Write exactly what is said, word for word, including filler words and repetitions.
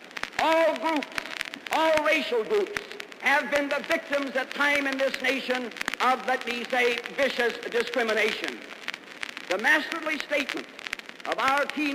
All groups, all racial groups have been the victims at time in this nation of, let me say, vicious discrimination. The masterly statement of our key